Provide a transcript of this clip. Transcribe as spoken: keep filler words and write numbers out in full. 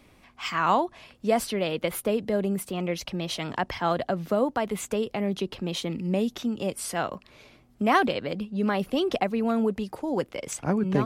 How? Yesterday, the State Building Standards Commission upheld a vote by the State Energy Commission making it so. Now, David, you might think everyone would be cool with this. I would Not